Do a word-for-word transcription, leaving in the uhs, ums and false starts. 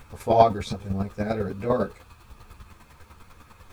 a fog or something like that, or at dark.